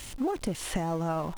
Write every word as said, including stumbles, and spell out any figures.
What a fellow!